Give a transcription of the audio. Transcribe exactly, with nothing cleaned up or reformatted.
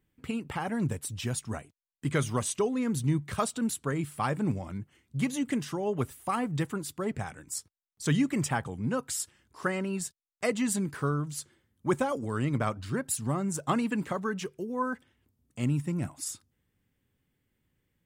paint pattern that's just right. Because Rust-Oleum's new Custom Spray five in one gives you control with five different spray patterns. So you can tackle nooks, crannies, edges, and curves without worrying about drips, runs, uneven coverage, or anything else.